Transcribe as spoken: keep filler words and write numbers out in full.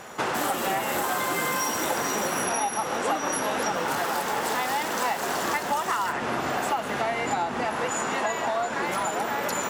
係咩？係係波頭啊！收時低誒咩？飛時咧？